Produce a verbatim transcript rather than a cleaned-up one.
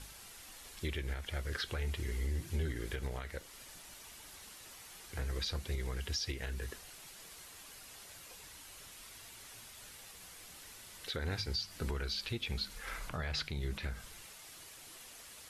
You didn't have to have it explained to you. You knew you didn't like it. And it was something you wanted to see ended. So in essence, the Buddha's teachings are asking you to